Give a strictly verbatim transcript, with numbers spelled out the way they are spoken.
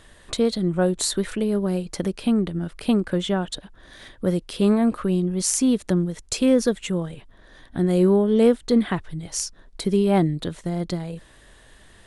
and rode swiftly away to the kingdom of King Kojata, where the king and queen received them with tears of joy, and they all lived in happiness to the end of their day.